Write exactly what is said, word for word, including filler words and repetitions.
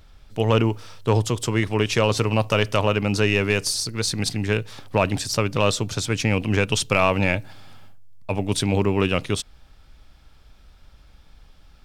pohledu toho, co chcou jejich voliči, ale zrovna tady tahle dimenze je věc, kde si myslím, že vládní představitelé jsou přesvědčeni o tom, že je to správně a pokud si mohou dovolit nějakého